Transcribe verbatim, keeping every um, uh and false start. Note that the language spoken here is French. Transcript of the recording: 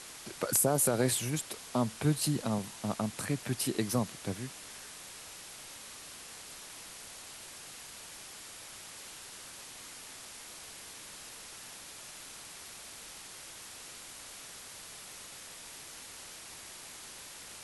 Bah, Ça, ça reste juste un petit, un, un, un très petit exemple, t'as vu?